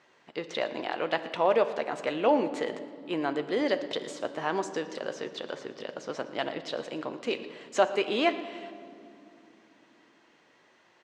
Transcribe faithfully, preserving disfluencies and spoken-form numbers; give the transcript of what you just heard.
utredningar. Och därför tar det ofta ganska lång tid innan det blir ett pris. För att det här måste utredas, utredas, utredas och sen gärna utredas en gång till. Så att det är